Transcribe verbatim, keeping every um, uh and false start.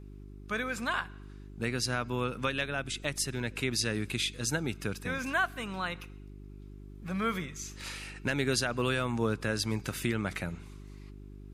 But it was not. De igazából, vagy legalábbis egyszerűnek képzeljük, és ez nem így történt. It was nothing like the movies. Nem igazából olyan volt ez, mint a filmeken.